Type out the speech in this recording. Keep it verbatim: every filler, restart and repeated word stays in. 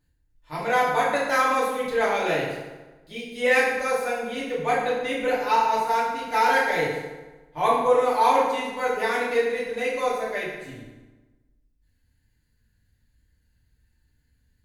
हमरा बड्ड तामस उठि रहल अछि कि किएक तऽ सङ्गीत बड्ड तीव्र आ अशान्तिकारक अछि। हम कोनो आओर चीज पर ध्यान केंद्रित नहि कऽ सकैत छी।